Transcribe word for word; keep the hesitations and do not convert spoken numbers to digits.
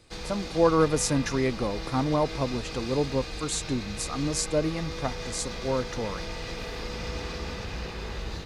Some quarter of a century ago, Conwell published a little book for students on the study and practice of oratory.